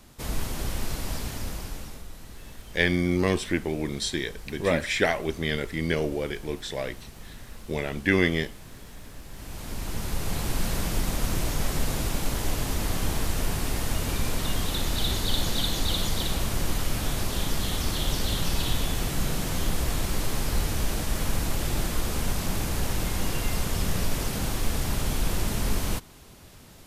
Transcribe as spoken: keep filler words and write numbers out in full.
And most people wouldn't see it, but right. You've shot with me enough, you know what it looks like when I'm doing it.